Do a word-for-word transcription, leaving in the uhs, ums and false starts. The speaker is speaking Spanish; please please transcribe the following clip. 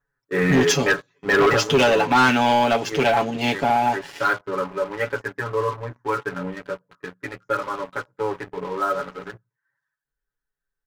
Eh, Mucho. Me, me la postura mucho. de la mano, la postura de la muñeca. Exacto, la, la muñeca sentía un dolor muy fuerte en la muñeca porque tiene que estar la mano casi todo el tiempo doblada, ¿no?